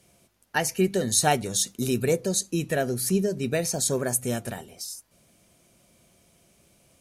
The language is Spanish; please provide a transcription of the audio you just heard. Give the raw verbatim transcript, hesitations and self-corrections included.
Ha escrito ensayos, libretos y traducido diversas obras teatrales.